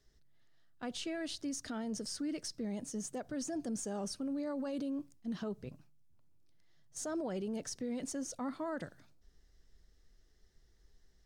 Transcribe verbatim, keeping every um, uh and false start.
I cherish these kinds of sweet experiences that present themselves when we are waiting and hoping. Some waiting experiences are harder.